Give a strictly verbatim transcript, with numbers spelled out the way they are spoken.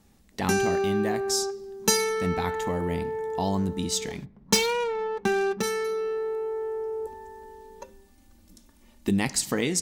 down to our index, then back to our ring, all on the B string. The next phrase